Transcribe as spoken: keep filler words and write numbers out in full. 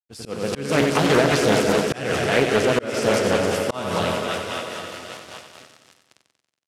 episode, but there's like other episodes that are better, right? There's other episodes that are more fun, like